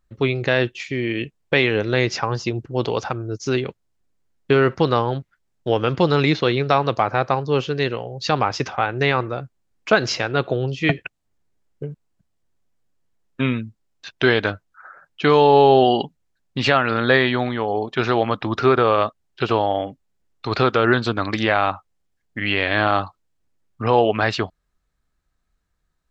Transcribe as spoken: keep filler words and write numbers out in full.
不应该去被人类强行剥夺他们的自由，就是不能，我们不能理所应当的把它当做是那种像马戏团那样的赚钱的工具。嗯，对的。就你像人类拥有就是我们独特的这种独特的认知能力啊、语言啊，然后我们还喜欢